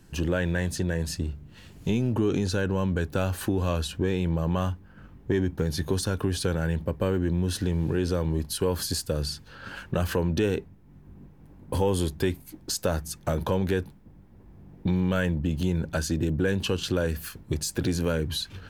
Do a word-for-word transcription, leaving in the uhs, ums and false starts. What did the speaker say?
July nineteen ninety, he grew inside one better full house where his mama, wey be Pentecostal Christian, and him papa, wey be Muslim, raise him with twelve sisters. Now from there, hustle take start and come get mind begin as he dey blend church life with street vibes.